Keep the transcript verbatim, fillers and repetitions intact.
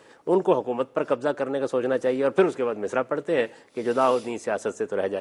उनको हुकूमत पर कब्जा करने का सोचना चाहिए और फिर उसके बाद मिसरा पढ़ते हैं कि जुदा हो दी सियासत से तो रह जाए।